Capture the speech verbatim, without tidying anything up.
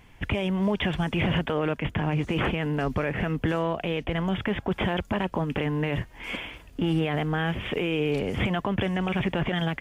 Es que hay muchos matices a todo lo que estabais diciendo. Por ejemplo, eh, tenemos que escuchar para comprender. Y además, eh, si no comprendemos la situación en la que